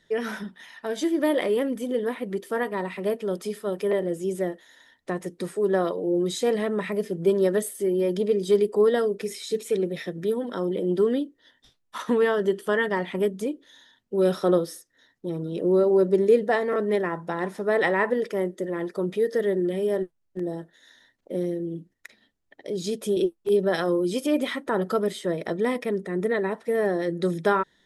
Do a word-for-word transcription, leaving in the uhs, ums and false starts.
أو شوفي بقى الأيام دي اللي الواحد بيتفرج على حاجات لطيفة كده لذيذة بتاعت الطفولة، ومش شايل هم حاجة في الدنيا، بس يجيب الجيلي كولا وكيس الشيبسي اللي بيخبيهم أو الإندومي ويقعد يتفرج على الحاجات دي وخلاص. يعني و- وبالليل بقى نقعد نلعب بقى، عارفة بقى الألعاب اللي كانت على الكمبيوتر اللي هي ال- آم، جي تي ايه بقى، وجي تي ايه دي حتى على كبر شوية. قبلها كانت عندنا ألعاب كده الضفدع.